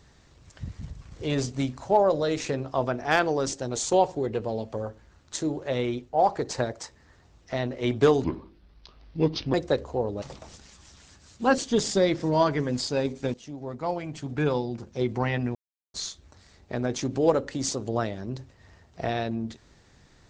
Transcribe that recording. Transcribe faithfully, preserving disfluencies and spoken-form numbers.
is the correlation of an analyst and a software developer to an architect and a builder. Let's make that correlation. Let's just say, for argument's sake, that you were going to build a brand new house and that you bought a piece of land, and